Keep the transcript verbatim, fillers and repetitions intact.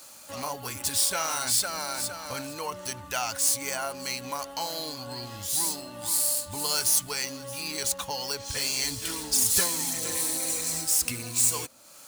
My way to shine, shine, unorthodox, yeah, I made my own rules, rules. Blood, sweat, and years, call it paying dues. Stain, skin, so